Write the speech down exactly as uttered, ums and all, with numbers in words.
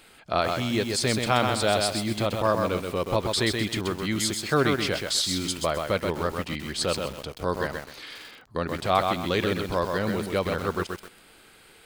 Uh, he, at the same time, has asked the Utah Department of uh, Public Safety to review security checks used by federal refugee resettlement uh, program. We're going to be talking later in the program with Governor Herbert